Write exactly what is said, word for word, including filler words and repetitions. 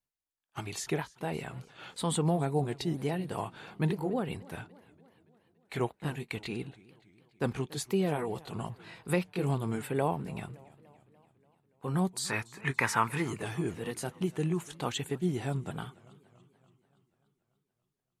Han vill skratta igen, som så många gånger tidigare idag, men det går inte. Kroppen rycker till. Den protesterar åt honom, väcker honom ur förlamningen. På något sätt lyckas han vrida huvudet så att lite luft tar sig förbi händerna.